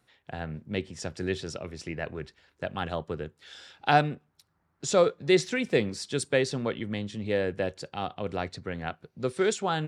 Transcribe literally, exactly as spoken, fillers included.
um, making stuff delicious, obviously that would that might help with it. Um, so there's three things, just based on what you've mentioned here, that uh, I would like to bring up. The first one